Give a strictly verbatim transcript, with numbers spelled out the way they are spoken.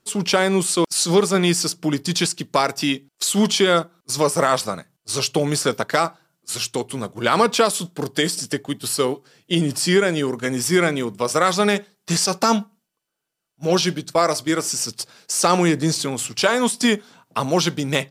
случайно са свързани с политически партии, в случая с Възраждане. Защо мисля така? Защото на голяма част от протестите, които са инициирани и организирани от Възраждане, те са там. Може би това, разбира се, са само единствено случайности, а може би не.